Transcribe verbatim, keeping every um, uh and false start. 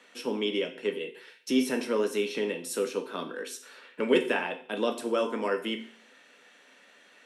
social media pivot, decentralization, and social commerce. And with that, I'd love to welcome our V P